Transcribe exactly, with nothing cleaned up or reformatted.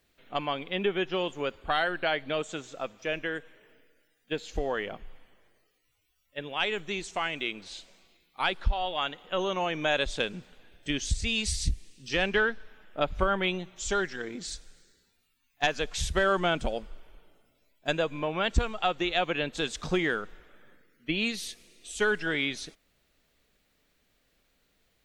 among individuals with prior diagnosis of gender dysphoria. In light of these findings, I call on Illinois medicine to cease gender-affirming surgeries as experimental, and the momentum of the evidence is clear. These surgeries